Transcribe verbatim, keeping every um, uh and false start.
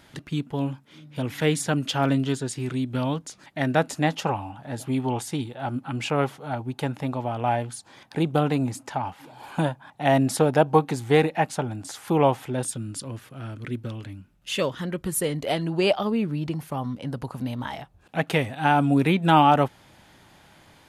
The people, he'll face some challenges as he rebuilds, and that's natural, as we will see. I'm, I'm sure if uh, we can think of our lives, rebuilding is tough. And so that book is very excellent, full of lessons of uh, rebuilding. Sure, one hundred percent. And where are we reading from in the book of Nehemiah? Okay, um, we read now out of